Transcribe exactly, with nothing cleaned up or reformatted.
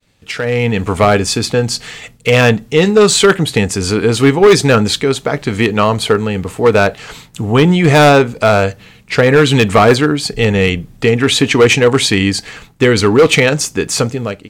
train and provide assistance. And in those circumstances, as we've always known, this goes back to Vietnam certainly, and before that, when you have uh, trainers and advisors in a dangerous situation overseas, there's a real chance that something like